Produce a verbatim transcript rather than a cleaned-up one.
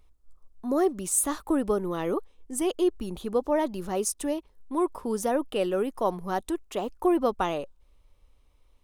মই বিশ্বাস কৰিব নোৱাৰো যে এই পিন্ধিব পৰা ডিভাইচটোৱে মোৰ খোজ আৰু কেলৰি কম হোৱাটো ট্ৰেক কৰিব পাৰে।